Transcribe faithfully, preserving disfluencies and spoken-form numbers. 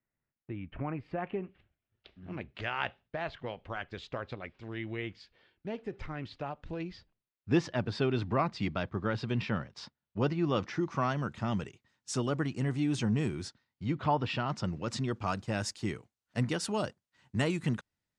the twenty-second. Oh, my God. Basketball practice starts in like three weeks. Make the time stop, please. This episode is brought to you by Progressive Insurance. Whether you love true crime or comedy, celebrity interviews or news, you call the shots on what's in your podcast queue. And guess what? Now you can